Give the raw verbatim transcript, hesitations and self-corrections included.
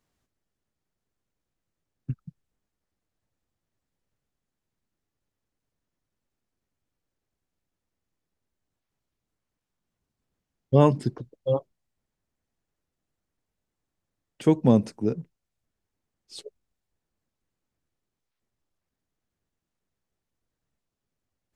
Mantıklı. Çok mantıklı.